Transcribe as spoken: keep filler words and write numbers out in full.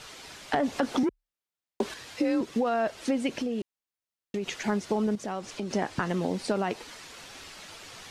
a, a group who were physically to transform themselves into animals. So like